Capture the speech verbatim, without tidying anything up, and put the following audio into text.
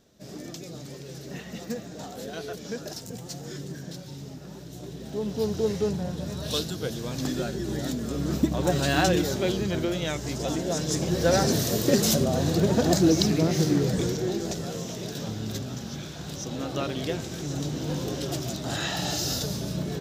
twin twin twin twin कल जो पहली बार मिल रही थी अबे हाँ यार इस पहले से मेरे को भी यहाँ थी कल ही आने की जगह लगी कहाँ से सुनना चाह रही क्या